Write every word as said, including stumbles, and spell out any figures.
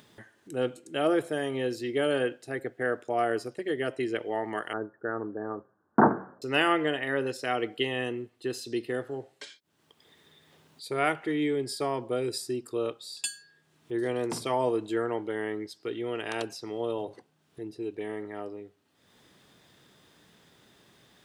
The, the other thing is you got to take a pair of pliers. I think I got these at Walmart. I ground them down. So now I'm going to air this out again just to be careful. So after you install both C-clips, you're going to install the journal bearings, but you want to add some oil into the bearing housing.